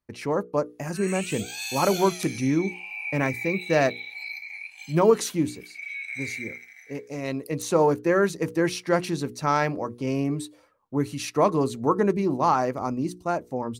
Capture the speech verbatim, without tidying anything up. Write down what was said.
short, but as we mentioned, a lot of work to do. And I think that no excuses this year. And, and so if there's, if there's stretches of time or games where he struggles, we're going to be live on these platforms